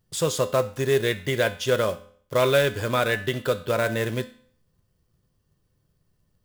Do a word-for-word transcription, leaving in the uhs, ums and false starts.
ଶତାବ୍ଦୀରେ ରେଡ୍ଡି ରାଜ୍ୟର ପ୍ରଲୟ ଭେମା ରେଡ୍ଡିଙ୍କ ଦ୍ୱାରା ନିର୍ମିତ